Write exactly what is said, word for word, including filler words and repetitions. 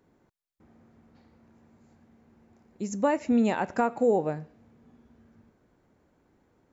избавь меня от какого